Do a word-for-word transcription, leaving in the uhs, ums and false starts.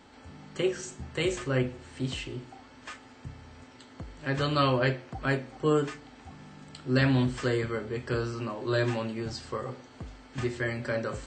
tastes tastes like fishy. I don't know. I I put lemon flavor because you know lemon used for different kind of